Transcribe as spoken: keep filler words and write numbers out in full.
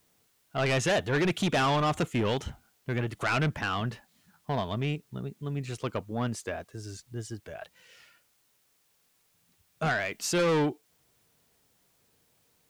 Like I said, they're going to keep Allen off the field. They're going to ground and pound. Hold on, let me let me let me just look up one stat. This is this is bad. All right, so